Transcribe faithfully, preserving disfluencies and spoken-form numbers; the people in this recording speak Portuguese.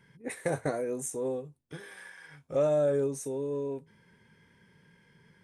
Eu sou. Ah, eu sou.